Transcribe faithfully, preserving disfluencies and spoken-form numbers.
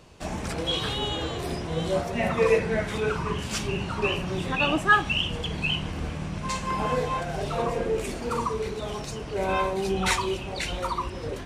সাদা বসা